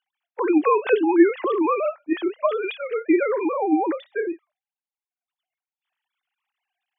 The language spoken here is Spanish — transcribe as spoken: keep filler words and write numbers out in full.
Por entonces murió su hermana y sus padres se retiraron a un monasterio.